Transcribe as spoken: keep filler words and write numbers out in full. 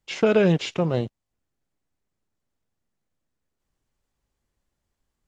diferente também.